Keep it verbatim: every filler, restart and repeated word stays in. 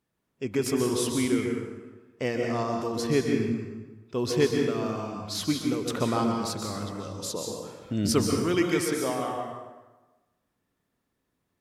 it gets a little sweeter, and uh, those hidden, those hidden uh, sweet notes come out of the cigar as well. So mm. it's a really good cigar.